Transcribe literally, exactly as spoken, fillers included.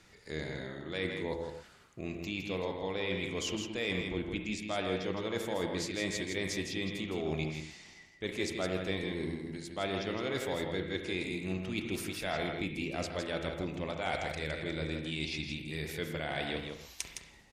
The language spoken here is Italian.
Eh, leggo un titolo polemico sul Tempo: il P D sbaglia il giorno delle foibe, silenzio di Renzi e Gentiloni. Perché sbaglia, te, sbaglia il giorno delle foibe? Perché in un tweet ufficiale il P D ha sbagliato appunto la data, che era quella del dieci di febbraio.